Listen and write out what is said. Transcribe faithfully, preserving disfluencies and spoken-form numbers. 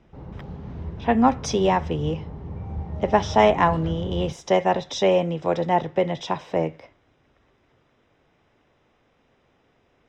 Rhyngot ti a fi, efallai awn ni i eistedd ar y trên i fod yn erbyn y traffig.